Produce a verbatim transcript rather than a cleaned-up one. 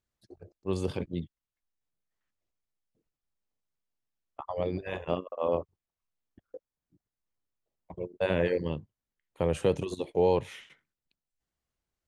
رز خليجي. عملناها اه آه، عملناها يومها. كان شوية رز حوار.